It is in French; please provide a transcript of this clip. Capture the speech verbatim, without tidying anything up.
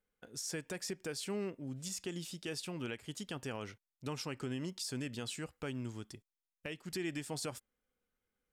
Cette acceptation ou disqualification de la critique interroge. Dans le champ économique, ce n'est bien sûr pas une nouveauté. À écouter les défenseurs